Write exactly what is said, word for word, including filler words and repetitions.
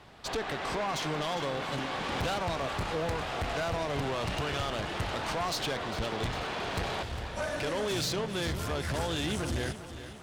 Stick across Ronaldo, and that ought to, or that ought to uh, bring on a, a cross-checking penalty. Can only assume they've uh, called it even here.